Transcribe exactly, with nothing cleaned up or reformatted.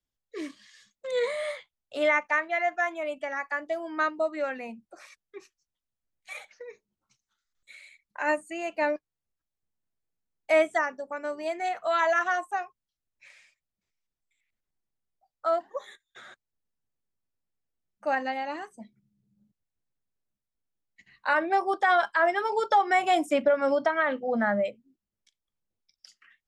Y la cambia al español y te la canta en un mambo violento. Así es que, a mí- exacto, cuando viene o a la Hazán o con la de la Hazán. A mí me gusta, a mí no me gusta Omega en sí, pero me gustan algunas de él.